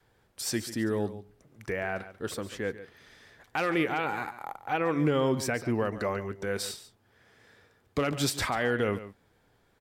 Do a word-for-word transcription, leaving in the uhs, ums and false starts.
sixty-year-old dad or some shit. I don't need, I, I don't know exactly where I'm going with this, but I'm just tired of